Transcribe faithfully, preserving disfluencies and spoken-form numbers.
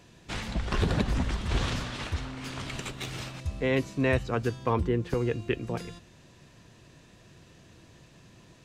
Ants' nests I just bumped into and getting bitten by